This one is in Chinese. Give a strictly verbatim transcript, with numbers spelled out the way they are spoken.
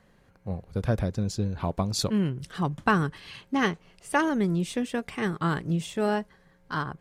哦，我的太太真的是好帮手。嗯，好棒啊。那 Solomon 你说说看啊，你说啊